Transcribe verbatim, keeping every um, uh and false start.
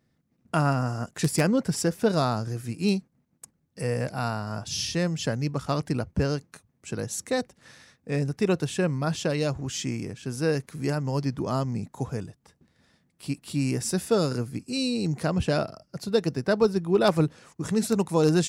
כשסיימנו את הספר הרביעי, השם שאני בחרתי לפרק של העסקת, נתתי לו את השם מה שהיה הוא שיהיה, שזה קביעה מאוד ידועה מקהלת. כי, כי הספר הרביעי, עם כמה שהיה, את צודקת, הייתה בו איזה גאולה, אבל הוא הכניס לנו כבר לזה